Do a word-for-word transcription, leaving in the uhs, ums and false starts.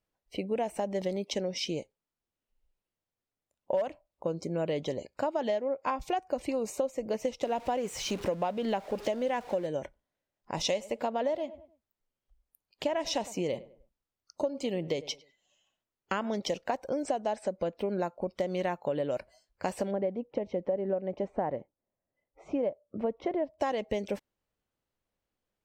Figura sa deveni cenușie. Or, continuă regele, cavalerul a aflat că fiul său se găsește la Paris și probabil la curtea miracolelor. Așa este, cavalere? Chiar așa, sire. Continui deci. Am încercat în zadar să pătrund la curtea miracolelor, ca să mă dedic cercetărilor necesare. Sire, vă cer iertare pentru